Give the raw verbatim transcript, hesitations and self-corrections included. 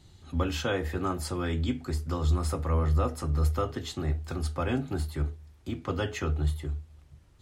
Большая финансовая гибкость должна сопровождаться достаточной транспарентностью и подотчетностью.